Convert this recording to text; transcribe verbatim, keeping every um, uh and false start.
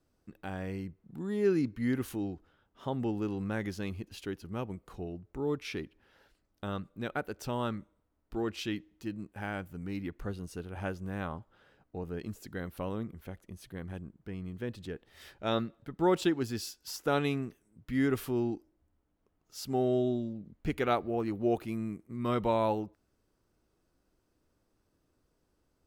a really beautiful, humble little magazine hit the streets of Melbourne called Broadsheet. Um, now, at the time, Broadsheet didn't have the media presence that it has now, or the Instagram following. In fact, Instagram hadn't been invented yet. Um, but Broadsheet was this stunning, beautiful, small, pick it up while you're walking, mobile